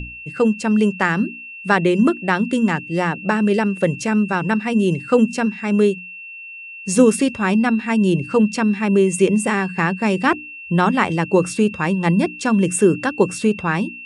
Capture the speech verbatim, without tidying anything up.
nghìn không trăm lẻ tám và đến mức đáng kinh ngạc là ba mươi lăm phần trăm vào năm hai nghìn không trăm hai mươi. Dù suy thoái năm hai nghìn không trăm hai mươi diễn ra khá gay gắt, nó lại là cuộc suy thoái ngắn nhất trong lịch sử các cuộc suy thoái.